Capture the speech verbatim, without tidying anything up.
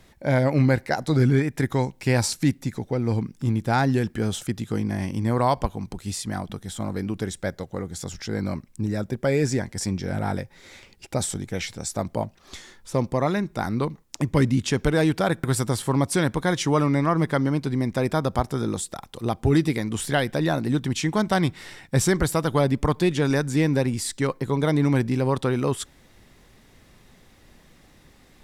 eh, un mercato dell'elettrico che è asfittico, quello in Italia è il più asfittico in, in Europa, con pochissime auto che sono vendute rispetto a quello che sta succedendo negli altri paesi, anche se in generale il tasso di crescita sta un po', sta un po' rallentando. E poi dice: per aiutare questa trasformazione epocale ci vuole un enorme cambiamento di mentalità da parte dello Stato. La politica industriale italiana degli ultimi cinquanta anni è sempre stata quella di proteggere le aziende a rischio e con grandi numeri di lavoratori low